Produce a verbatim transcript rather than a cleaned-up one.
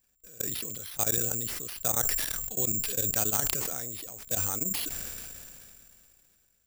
Ich unterscheide da nicht so stark und äh, da lag das eigentlich auf der Hand.